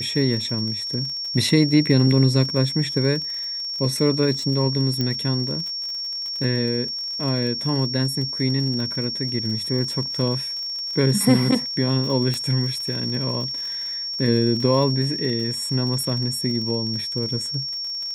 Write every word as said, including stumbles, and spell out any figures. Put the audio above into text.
bir şey yaşanmıştı. Bir şey deyip yanımdan uzaklaşmıştı ve o sırada içinde olduğumuz mekanda eee, ay- tam o Dancing Queen'in nakaratı girmişti. Böyle çok tuhaf, böyle sinematik bir an oluşturmuştu yani o an. Eee, doğal bir eee, sinema sahnesi gibi olmuştu orası.